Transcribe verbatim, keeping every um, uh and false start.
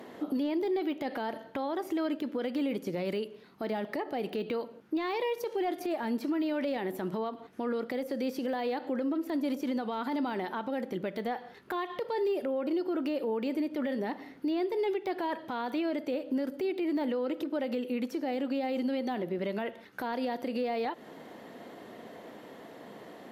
നിയന്ത്രണം വിട്ട car Taurus ലോറിക്ക് പുറകിലിടിച്ചു കയറി. ഒരാൾക്ക് പരിക്കേറ്റു. ഞായറാഴ്ച പുലർച്ചെ അഞ്ചു മണിയോടെയാണ് സംഭവം. മുള്ളൂർക്കര സ്വദേശികളായ കുടുംബം സഞ്ചരിച്ചിരുന്ന വാഹനമാണ് അപകടത്തിൽപ്പെട്ടത്. കാട്ടുപന്നി റോഡിനു കുറുകെ ഓടിയതിനെ തുടർന്ന് നിയന്ത്രണം വിട്ട കാർ പാതയോരത്തെ നിർത്തിയിട്ടിരുന്ന ലോറിക്ക് പുറകിൽ ഇടിച്ചു കയറുകയായിരുന്നുവെന്നാണ് വിവരങ്ങൾ. കാർ യാത്രികയായ